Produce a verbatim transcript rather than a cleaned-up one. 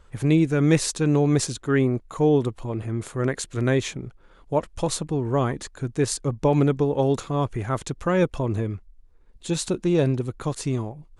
If neither Mister nor Missus Green called upon him for an explanation, what possible right could this abominable old harpy have to prey upon him? Just at the end of a cotillon,